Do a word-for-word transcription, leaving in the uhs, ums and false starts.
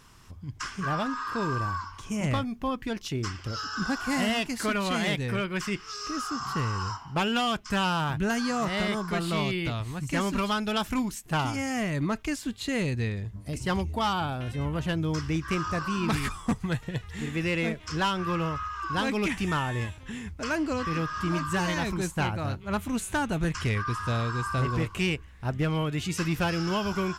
Lava ancora. Chi è? Un po', un po' più al centro. Ma che, eccolo, che succede? Eccolo così. Che succede? Ballotta. Blaiotta, eccoci. Non ballotta. Ma stiamo che provando la frusta. Chi è? Ma che succede? Eh, siamo qua, stiamo facendo dei tentativi. Ma come? Per vedere ma... l'angolo L'angolo che... ottimale ma l'angolo per ottimizzare la frustata. Ma la frustata perché questa, questa è perché abbiamo deciso di fare un nuovo concorso